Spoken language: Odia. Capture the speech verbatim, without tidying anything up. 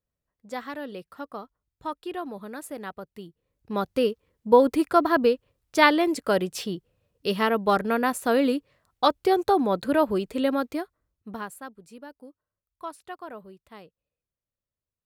ଯାହାର ଲେଖକ ଫକୀରମୋହନ ସେନାପତି, ମତେ ବୌଦ୍ଧିକ ଭାବେ ଚ୍ୟାଲେଞ୍ଜ କରିଛି। ଏହାର ବର୍ଣ୍ଣନା ଶୈଳୀ ଅତ୍ୟନ୍ତ ମଧୁର ହୋଇଥିଲେ ମଧ୍ୟ ଭାଷା ବୁଝିବାକୁ କଷ୍ଟକର ହୋଇଥାଏ।